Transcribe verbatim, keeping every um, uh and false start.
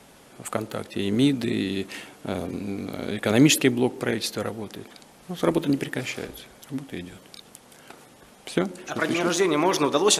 ВКонтакте, и МИД, и экономический блок правительства работает. Ну, работа не прекращается, работа идет. Все. А про день рождения можно, удалось